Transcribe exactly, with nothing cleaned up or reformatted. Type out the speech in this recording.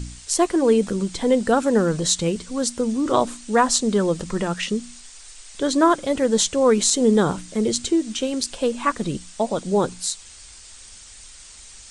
Secondly, the lieutenant governor of the state, who was the Rudolf Rassendyll of the production, does not enter the story soon enough and is to James K. Hackety all at once.